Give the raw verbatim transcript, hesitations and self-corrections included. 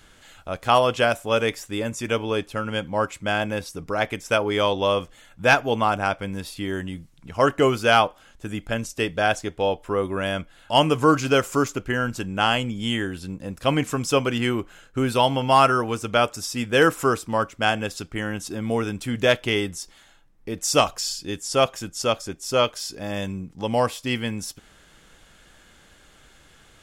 Uh, college athletics, the N C double A tournament, March Madness, the brackets that we all love, that will not happen this year. And you, your heart goes out to the Penn State basketball program on the verge of their first appearance in nine years. And, and coming from somebody who whose alma mater was about to see their first March Madness appearance in more than two decades, it sucks. It sucks, it sucks, it sucks. And Lamar Stevens...